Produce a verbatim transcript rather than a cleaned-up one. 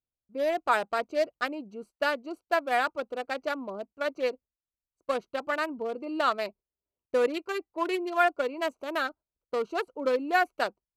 वेळ पाळपाचेर आनी ज्युस्ता ज्युस्त वेळापत्रकाच्या म्हत्वाचेर स्पश्टपणान भर दिल्लो हावें. तरिकय कूडी निवळ करिनासतना तश्योच उडयल्ल्यो आसतात.